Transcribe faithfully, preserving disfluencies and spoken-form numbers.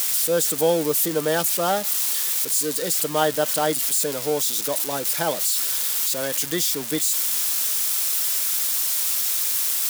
First of all, the thinner mouth there. It's, it's estimated up to eighty percent of horses have got low palates. So our traditional bits